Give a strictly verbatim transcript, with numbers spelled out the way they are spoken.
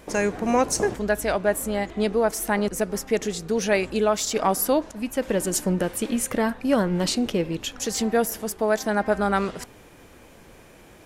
rodzaju pomocy. Fundacja obecnie nie była w stanie zabezpieczyć dużej ilości osób. Wiceprezes Fundacji Iskra Joanna Sienkiewicz. Przedsiębiorstwo społeczne na pewno nam w